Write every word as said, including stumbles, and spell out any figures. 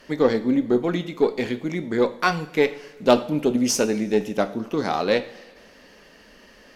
Microequilibrio politico e riequilibrio anche dal punto di vista dell'identità culturale.